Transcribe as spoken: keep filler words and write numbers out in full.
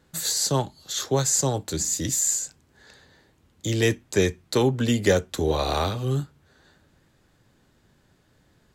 neuf cent soixante-six, il était obligatoire